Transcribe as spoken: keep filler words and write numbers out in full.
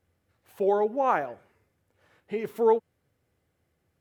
For a while. He, for a